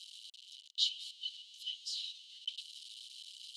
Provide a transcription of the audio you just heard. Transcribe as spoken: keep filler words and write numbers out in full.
Chief Bugum fights hard.